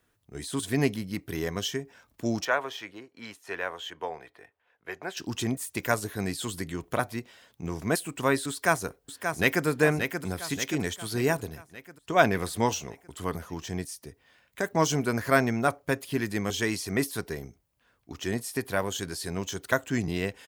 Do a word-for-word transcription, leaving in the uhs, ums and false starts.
Но Исус винаги ги приемаше, получаваше ги и изцеляваше болните. Веднъж учениците казаха на Исус да ги отпрати, но вместо това Исус каза: «Нека дадем на всички нещо за ядене». «Това е невъзможно», отвърнаха учениците. «Как можем да нахраним над пет хиляди мъже и семействата им?» Учениците трябваше да се научат, както и ние,